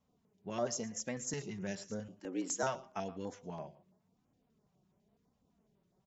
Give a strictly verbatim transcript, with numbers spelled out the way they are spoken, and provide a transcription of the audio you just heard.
While it's an expensive investment, the results are worthwhile.